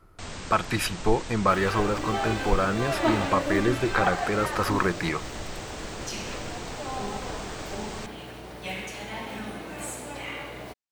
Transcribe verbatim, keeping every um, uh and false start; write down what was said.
Participó en varias obras contemporáneas y en papeles de carácter hasta su retiro.